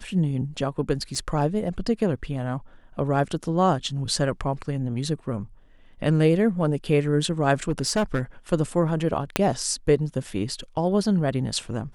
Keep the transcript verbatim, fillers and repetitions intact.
afternoon, John Kubinski's private and particular piano arrived at the lodge and was set up promptly in the music room. And later, when the caterers arrived with the supper for the four hundred odd guests bidden to the feast, all was in readiness for them.